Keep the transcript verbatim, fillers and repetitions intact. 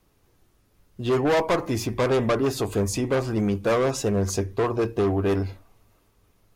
Llegó a participar en varias ofensivas limitadas en el sector de Teruel.